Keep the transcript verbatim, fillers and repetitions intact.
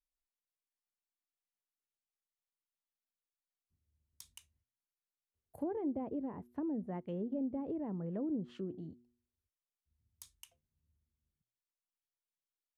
Koren da'ira a saman zagayayyen da'ira mai launin shuɗi.